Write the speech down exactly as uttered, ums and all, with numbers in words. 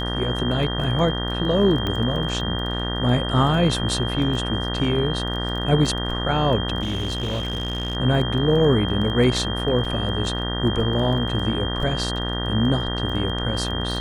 The other night my heart flowed with emotion. My eyes were suffused with tears. I was proud to be his daughter, and I gloried in a race of forefathers who belonged to the oppressed and not to the oppressors.